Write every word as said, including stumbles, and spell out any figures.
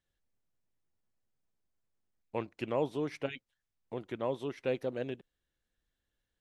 Und genau so steigt, und genau so steigt am Ende